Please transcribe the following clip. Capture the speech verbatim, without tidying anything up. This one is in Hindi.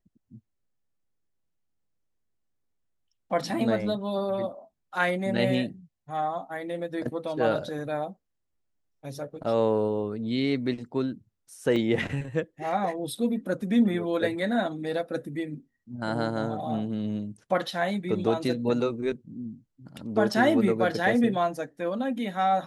परछाई नहीं। मतलब बिल- अ, आईने में। नहीं। हाँ, आईने में देखो तो अच्छा। हमारा चेहरा, ऐसा कुछ। ओ, ये बिल्कुल सही है। हाँ, उसको भी प्रतिबिंब ही तो कर बोलेंगे ना, मेरा प्रतिबिंब। हाँ हाँ हाँ, तो हम्म हाँ, हम्म हम्म। परछाई भी तो दो मान चीज सकते हैं। बोलोगे, दो चीज परछाई भी, बोलोगे तो परछाई भी कैसे? मान सकते हो ना कि हाँ,